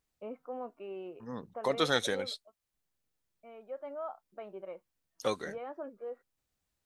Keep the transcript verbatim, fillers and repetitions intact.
Es como que Mm, tal ¿Cuántos vez años ellos, tienes? eh, yo tengo veintitrés. Ok. Llegan solicitudes